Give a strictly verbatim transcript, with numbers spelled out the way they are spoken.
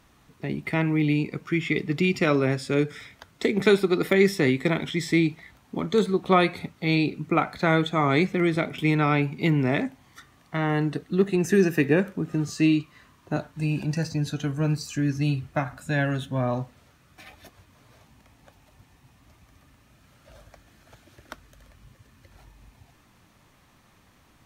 uh, you can really appreciate the detail there. So taking a close look at the face there, you can actually see what does look like a blacked out eye. There is actually an eye in there, and looking through the figure we can see that the intestine sort of runs through the back there as well.